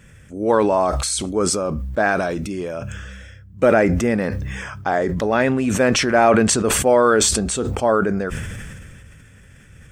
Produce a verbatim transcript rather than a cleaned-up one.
warlocks was a bad idea. But I didn't. I blindly ventured out into the forest and took part in their